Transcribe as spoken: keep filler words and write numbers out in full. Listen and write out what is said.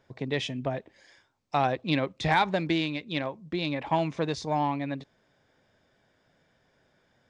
condition. But uh, you know, to have them being you know being at home for this long and then